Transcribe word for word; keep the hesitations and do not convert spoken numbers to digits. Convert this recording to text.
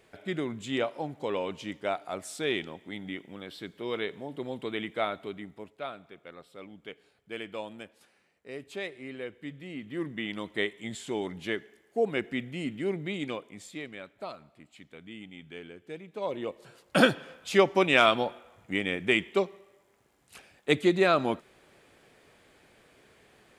La chirurgia oncologica al seno, quindi un settore molto molto delicato ed importante per la salute delle donne. E c'è il P D di Urbino che insorge. Come P D di Urbino, insieme a tanti cittadini del territorio, ci opponiamo, viene detto, e chiediamo